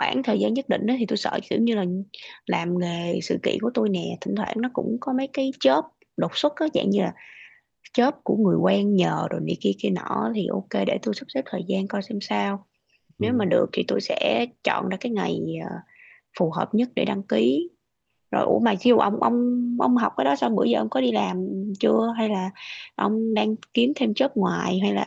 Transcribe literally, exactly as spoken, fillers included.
khoảng thời gian nhất định đó, thì tôi sợ kiểu như là làm nghề sự kiện của tôi nè, thỉnh thoảng nó cũng có mấy cái job đột xuất á, dạng như là job của người quen nhờ rồi này kia kia nọ, thì ok để tôi sắp xếp thời gian coi xem sao. Nếu mà được thì tôi sẽ chọn ra cái ngày uh, phù hợp nhất để đăng ký. Rồi ủa mà chiêu ông ông ông học cái đó xong bữa giờ ông có đi làm chưa, hay là ông đang kiếm thêm job ngoài, hay là